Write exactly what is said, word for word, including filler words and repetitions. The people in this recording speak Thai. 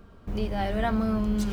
ดีใจด้วยนะมึง